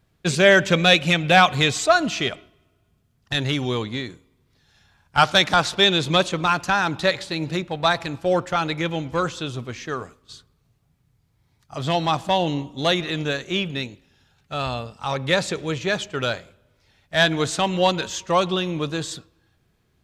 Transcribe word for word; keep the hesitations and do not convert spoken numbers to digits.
is there to make him doubt his sonship, and he will you. I think I spend as much of my time texting people back and forth trying to give them verses of assurance. I was on my phone late in the evening, uh, I guess it was yesterday, and with someone that's struggling with this